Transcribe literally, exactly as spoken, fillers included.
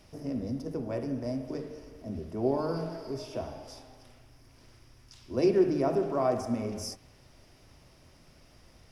him into the wedding banquet, and the door was shut. Later, the other bridesmaids